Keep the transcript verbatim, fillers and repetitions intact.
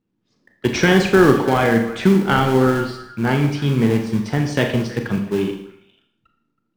The transfer required two hours, nineteen minutes, and ten seconds to complete.